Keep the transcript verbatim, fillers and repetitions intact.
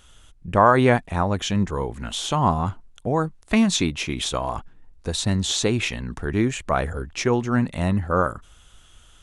Darya Alexandrovna saw, or fancied she saw, the sensation produced by her children and her.